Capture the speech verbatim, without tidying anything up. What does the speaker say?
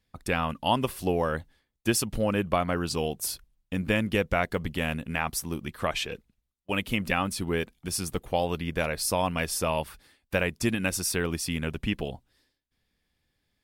down on the floor, disappointed by my results, and then get back up again and absolutely crush it. When it came down to it, this is the quality that I saw in myself that I didn't necessarily see in other people.